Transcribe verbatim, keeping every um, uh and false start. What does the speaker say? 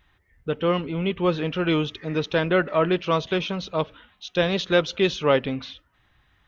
The term unit was introduced in the standard early translations of Stanislavski's writings.